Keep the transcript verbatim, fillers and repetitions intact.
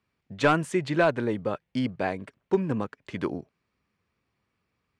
ꯓꯥꯟꯁꯤ ꯖꯤꯂꯥꯗ ꯂꯩꯕ E bank ꯄꯨꯝꯅꯃꯛ ꯊꯤꯗꯣꯛꯎ꯫